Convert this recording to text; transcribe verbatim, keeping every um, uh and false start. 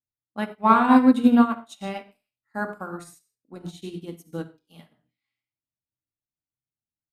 Like, why would you not check her purse when she gets booked in?